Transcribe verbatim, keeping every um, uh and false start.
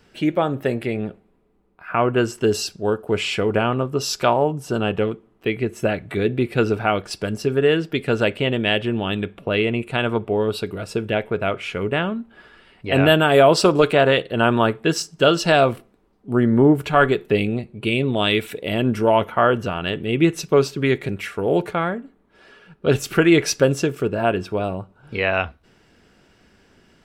keep on thinking, how does this work with Showdown of the Skalds? And I don't think it's that good because of how expensive it is, because I can't imagine wanting to play any kind of a Boros aggressive deck without Showdown. Yeah. And then I also look at it and I'm like, this does have remove target thing, gain life, and draw cards on it. Maybe it's supposed to be a control card, but it's pretty expensive for that as well. Yeah.